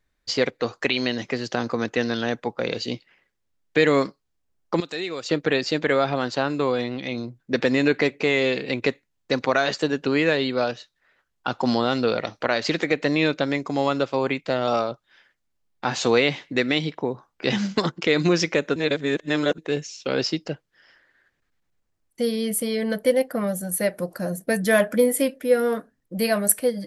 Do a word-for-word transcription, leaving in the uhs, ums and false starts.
ciertos crímenes que se estaban cometiendo en la época y así. Pero, como te digo, siempre, siempre vas avanzando en, en dependiendo de qué, qué- en qué temporada estés de tu vida y vas acomodando, ¿verdad? Para decirte que he tenido también como banda favorita a Zoé de México, que, Ujú. que es música tan definitivamente suavecita. Sí, sí, uno tiene como sus épocas. Pues yo al principio, digamos que